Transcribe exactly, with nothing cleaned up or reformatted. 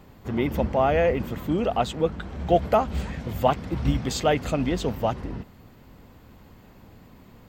Departement van Paaie en Vervoer, as ook Kokta, wat die besluit gaan wees of wat